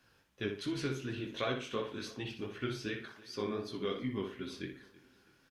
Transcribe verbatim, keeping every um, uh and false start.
Der zusätzliche Treibstoff ist nicht nur flüssig, sondern sogar überflüssig.